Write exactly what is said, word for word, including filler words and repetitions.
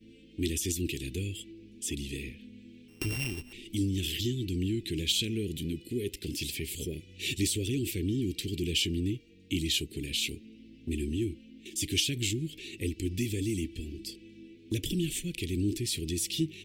Mais la saison qu'elle adore, c'est l'hiver. Pour elle, il n'y a rien de mieux que la chaleur d'une couette quand il fait froid, les soirées en famille autour de la cheminée et les chocolats chauds. Mais le mieux, c'est que chaque jour, elle peut dévaler les pentes. La première fois qu'elle est montée sur des skis,